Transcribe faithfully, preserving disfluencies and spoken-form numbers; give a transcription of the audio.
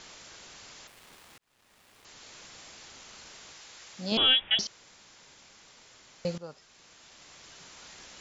Не анекдот.